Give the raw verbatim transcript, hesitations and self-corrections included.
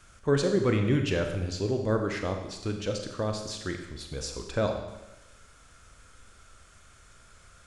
Of course, everybody knew Jeff and his little barber shop that stood just across the street from Smith's Hotel.